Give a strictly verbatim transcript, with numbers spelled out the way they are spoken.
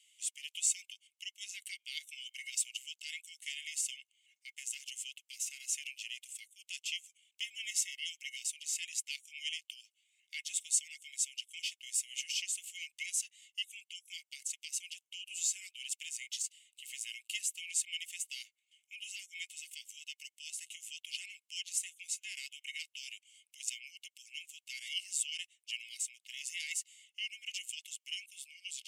O Espírito Santo propôs acabar com a obrigação de votar em qualquer eleição. Apesar de o voto passar a ser um direito facultativo, permaneceria a obrigação de se alistar como eleitor. A discussão na Comissão de Constituição e Justiça foi intensa e contou com a participação de todos os senadores presentes, que fizeram questão de se manifestar. Um dos argumentos a favor da proposta é que o voto já não pode ser considerado obrigatório, pois a multa por não votar é irrisória, de no máximo três reais, e o número de votos brancos, nulos e